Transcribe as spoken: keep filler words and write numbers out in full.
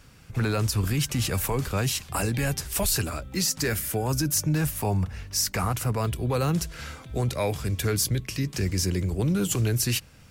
Dann so richtig erfolgreich. Albert Vosseler ist der Vorsitzende vom Skatverband Oberland und auch in Tölz Mitglied der Geselligen Runde, so nennt sich